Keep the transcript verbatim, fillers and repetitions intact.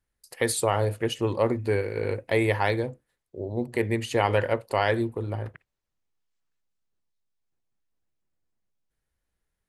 تحسه هيفرش له الأرض آه، أي حاجة، وممكن نمشي على رقبته عادي وكل حاجة.